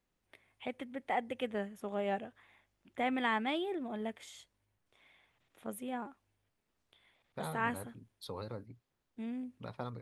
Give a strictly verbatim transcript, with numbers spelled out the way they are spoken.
حتة بنت قد كده صغيرة، بتعمل عمايل مقولكش، فظيعة. بس فعلا عسل. العيال الصغيرة دي. مم. لا فعلا